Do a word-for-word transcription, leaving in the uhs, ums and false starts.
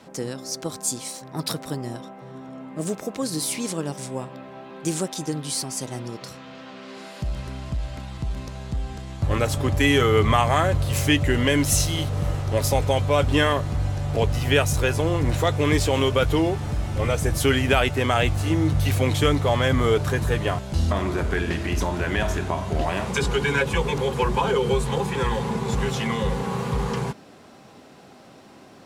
acteurs, sportifs, entrepreneurs. On vous propose de suivre leur voix, des voix qui donnent du sens à la nôtre. On a ce côté euh, marin qui fait que même si on ne s'entend pas bien pour diverses raisons, une fois qu'on est sur nos bateaux, on a cette solidarité maritime qui fonctionne quand même euh, très très bien. On nous appelle les paysans de la mer, c'est pas pour rien. C'est ce côté nature qu'on ne contrôle pas et heureusement finalement, parce que sinon...